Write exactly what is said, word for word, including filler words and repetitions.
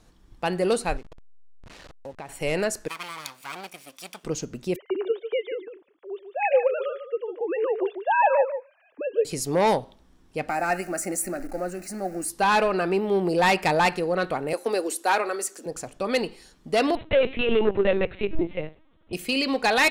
Παντελώς άδικο. Ο καθένας πρέπει να αναλαμβάνει τη δική του προσωπική ευθύνη. Για παράδειγμα, συναισθηματικό μαζοχισμό. Γουστάρω να μην μου μιλάει καλά και εγώ να το ανέχομαι. Γουστάρω να είμαι εξαρτώμενη. Δεν μου φταίει η φίλη μου που δεν με ξύπνησε. Η φίλη μου καλά